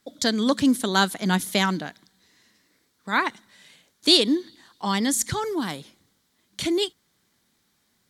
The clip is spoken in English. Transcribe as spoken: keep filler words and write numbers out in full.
walked in looking for love and I found it. Right? Then, Ines Conway. Connect.